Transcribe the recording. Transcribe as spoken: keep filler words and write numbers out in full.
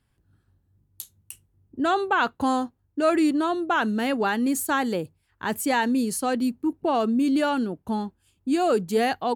Nọ́mbà kan lórí nọ́mbà mẹ́wàá nísàlẹ̀ àti àmì ìṣodipúpọ̀ mílíọ̀nù kan yóò jẹ́